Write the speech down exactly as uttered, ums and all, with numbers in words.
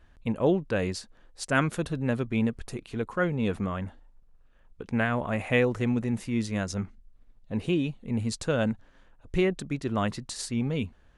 In old days, Stamford had never been a particular crony of mine, but now I hailed him with enthusiasm, and he, in his turn, appeared to be delighted to see me.